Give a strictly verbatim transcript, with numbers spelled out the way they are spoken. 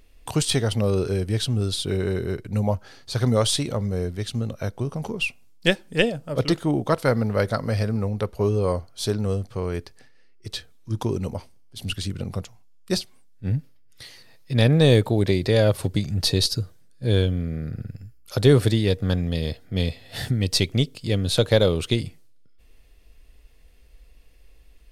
krydstjekker sådan noget øh, virksomhedsnummer, øh, så kan man jo også se, om øh, virksomheden er gået konkurs. Ja, ja, ja, absolut. Og det kunne godt være, at man var i gang med at handle med nogen, der prøvede at sælge noget på et, et udgået nummer, hvis man skal sige på den konto. Yes. Mm. En anden øh, god idé, det er at få bilen testet. Øhm, og det er jo fordi, at man med, med, med teknik, jamen så kan der jo ske